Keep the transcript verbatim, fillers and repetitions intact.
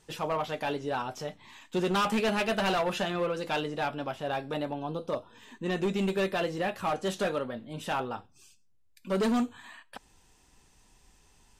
সবার বাসায় কালিজিরা আছে, যদি না থেকে থাকে তাহলে অবশ্যই আমি বলবো যে কালিজিরা আপনি বাসায় রাখবেন এবং অন্তত দিনে দুই তিনটি করে কালিজিরা খাওয়ার চেষ্টা করবেন ইনশাআল্লাহ। তো দেখুন